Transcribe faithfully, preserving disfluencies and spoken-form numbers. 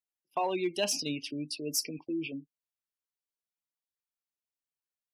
follow your destiny through to its conclusion.